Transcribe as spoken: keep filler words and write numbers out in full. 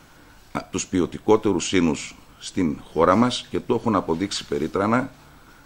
τους ποιοτικότερους ίνους στην χώρα μας και το έχουν αποδείξει περίτρανα